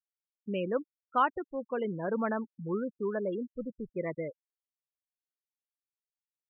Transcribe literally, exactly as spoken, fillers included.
மேலும் காட்டுப்பூக்களின் நறுமணம் முழு சூழலையும் புதுப்பிக்கிறது.